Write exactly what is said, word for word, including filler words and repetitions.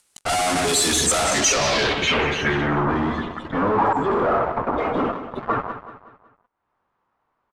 And this is the battery charger.